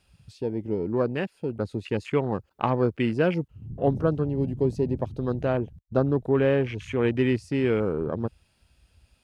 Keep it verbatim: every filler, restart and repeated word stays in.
Aussi avec l'O N F, l'association Arbres et Paysages, on plante au niveau du conseil départemental, dans nos collèges, sur les délaissés. Euh,